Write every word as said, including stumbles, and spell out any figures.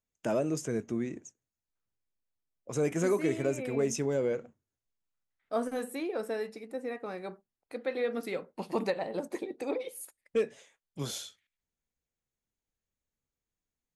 ¿Estaban los Teletubbies? O sea, de que es Pues algo que dijeras de que, güey, sí sí. voy a ver. O sea, sí, o sea, de chiquita sí era como, de que, ¿qué peli vemos? Y yo, pues ponte la de los Teletubbies. Pues,